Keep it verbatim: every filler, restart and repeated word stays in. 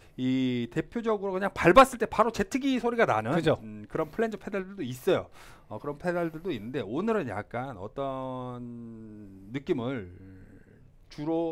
이 대표적으로 그냥 밟았을 때 바로 제트기 소리가 나는 음, 그런 플랜저 페달들도 있어요. 어, 그런 페달들도 있는데 오늘은 약간 어떤 느낌을 주로